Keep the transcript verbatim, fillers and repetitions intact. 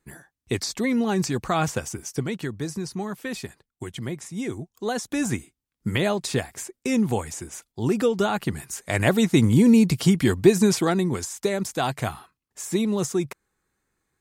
It streamlines your processes to make your business more efficient, which makes you less busy. Mail checks, invoices, legal documents, and everything you need to keep your business running with Stamps dot com. Seamlessly